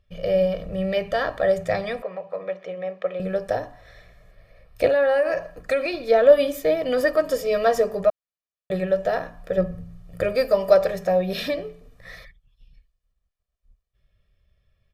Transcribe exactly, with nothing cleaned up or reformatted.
eh, mi meta para este año, como convertirme en políglota. Que la verdad, creo que ya lo hice. No sé cuántos idiomas se ocupa políglota, pero creo que con cuatro está bien.